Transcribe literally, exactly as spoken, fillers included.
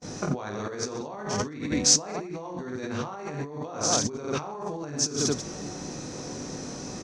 Weiler is a large breed, slightly longer than high and robust, with a powerful and substantial